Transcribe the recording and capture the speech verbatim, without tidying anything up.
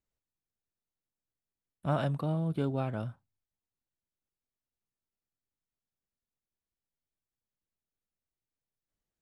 Ờ, em có chơi qua rồi.